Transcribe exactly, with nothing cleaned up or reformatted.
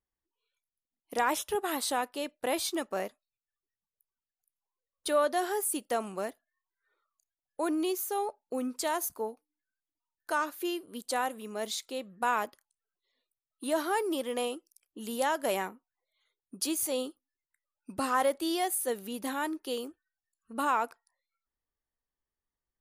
राष्ट्रभाषा के प्रश्न पर चौदह सितंबर उन्नीस सौ उनचास को काफी विचार विमर्श के बाद यह निर्णय लिया गया, जिसे भारतीय संविधान के भाग